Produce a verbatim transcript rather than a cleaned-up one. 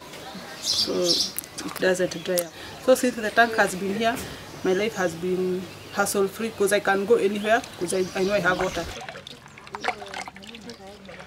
so it doesn't dry up. So since the tank has been here, my life has been hassle free because I can go anywhere because I, I know I have water.